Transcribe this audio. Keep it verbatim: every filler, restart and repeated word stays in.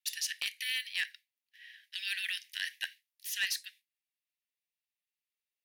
itsensä eteen ja aloin odottaa, että saisiko